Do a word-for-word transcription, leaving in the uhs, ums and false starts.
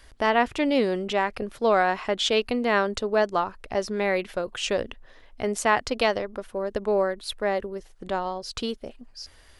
That afternoon Jack and Flora had shaken down to wedlock as married folk should, and sat together before the board spread with the dolls' tea things.